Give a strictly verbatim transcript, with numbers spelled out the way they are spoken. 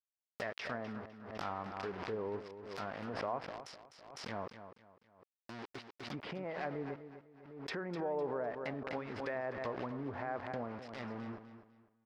that trend um, for the Bills uh, in this offense. You know, you can't, I mean, turning the ball over at any point is bad, but when you have points and then